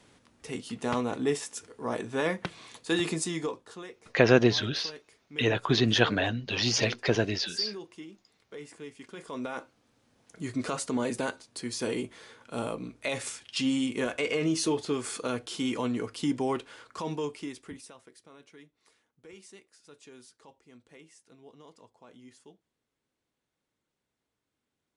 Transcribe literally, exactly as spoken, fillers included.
take you down that list right there. So as you can see, you got click, Casadesus est la cousine germaine de Gisèle Casadesus. Basically, if you click on that, you can customize that to say um, F, G, uh, any sort of uh, key on your keyboard. Combo key is pretty self-explanatory. Basics such as copy and paste and whatnot are quite useful.